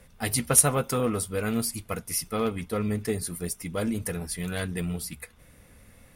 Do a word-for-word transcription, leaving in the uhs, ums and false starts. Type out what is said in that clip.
Allí pasaba todos los veranos y participaba habitualmente en su Festival Internacional de Música.